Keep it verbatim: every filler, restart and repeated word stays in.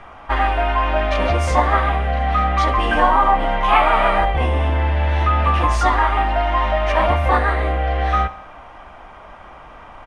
To decide to be all we can be. Look inside, try to find